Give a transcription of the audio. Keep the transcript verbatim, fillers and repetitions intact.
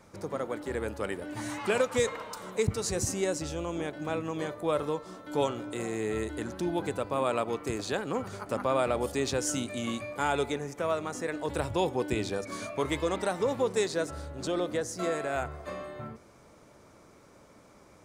Esto para cualquier eventualidad. Claro que esto se hacía, si yo no me, mal no me acuerdo, con eh, el tubo que tapaba la botella, ¿no? Tapaba la botella así y... Ah, lo que necesitaba además eran otras dos botellas. Porque con otras dos botellas yo lo que hacía era...